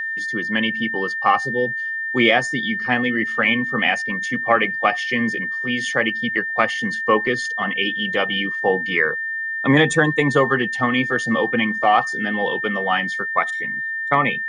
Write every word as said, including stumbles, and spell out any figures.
to as many people as possible. We ask that you kindly refrain from asking two-parted questions, and please try to keep your questions focused on A E W Full Gear. I'm going to turn things over to Tony for some opening thoughts, and then we'll open the lines for questions. Tony.